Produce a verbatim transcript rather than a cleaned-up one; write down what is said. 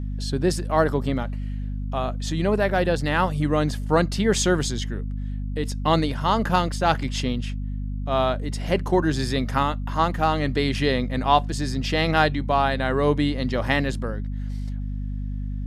So this article came out. Uh, so you know what that guy does now? He runs Frontier Services Group. It's on the Hong Kong Stock Exchange. Uh, its headquarters is in Con- Hong Kong and Beijing, and offices in Shanghai, Dubai, Nairobi, and Johannesburg.